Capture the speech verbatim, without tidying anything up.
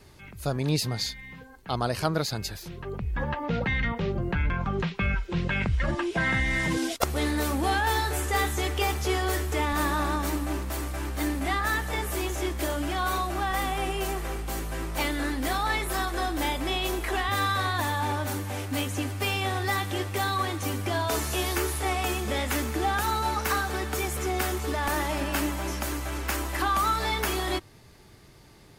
Feminismes, amb Alejandra Sánchez.